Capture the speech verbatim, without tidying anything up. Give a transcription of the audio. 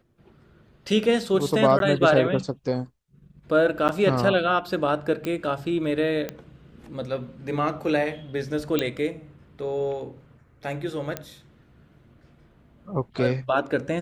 ठीक है, वो तो सोचते हैं बाद थोड़ा इस में बारे डिसाइड कर में। सकते हैं। पर काफ़ी अच्छा हाँ। लगा आपसे बात करके, काफ़ी मेरे मतलब दिमाग खुला है बिजनेस को लेके। तो thank you so much. Okay. और बात करते हैं।